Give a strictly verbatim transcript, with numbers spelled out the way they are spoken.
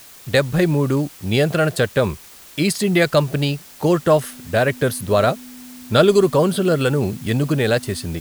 డబ్బై మూడు నియంత్రణ చట్టం east India company court of directors ద్వారా నలుగురు కౌన్సిలర్లను ఎన్నుకునేలా చేసింది.